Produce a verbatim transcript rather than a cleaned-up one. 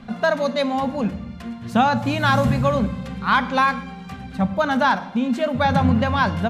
सत्तर पोते मोहफूल सह तीन आरोपीकडून आठ लाख छप्पन हजार तीनशे रुपयाचा मुद्देमाल